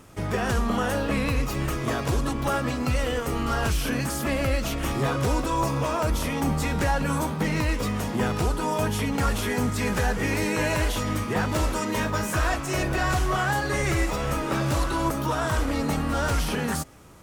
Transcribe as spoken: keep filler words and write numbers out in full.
молить, я буду пламенем наших свеч, я буду очень тебя любить, я буду очень-очень тебя беречь, я буду небо за тебя молить, я буду пламенем наших свеч.